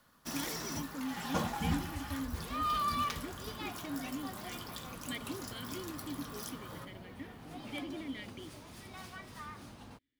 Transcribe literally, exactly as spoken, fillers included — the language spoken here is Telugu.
మరియు బాబ్రీ మసీదు కూల్చివేత తర్వాత జరిగిన లాంటి